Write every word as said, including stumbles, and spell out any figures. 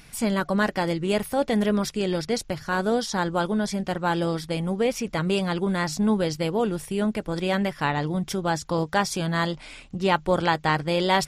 En la comarca del Bierzo tendremos cielos despejados, salvo algunos intervalos de nubes y también algunas nubes de evolución que podrían dejar algún chubasco ocasional ya por la tarde. Las